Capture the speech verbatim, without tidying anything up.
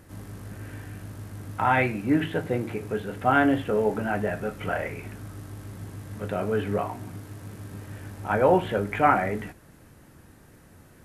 I used to think it was the finest organ I'd ever play, but I was wrong. I also tried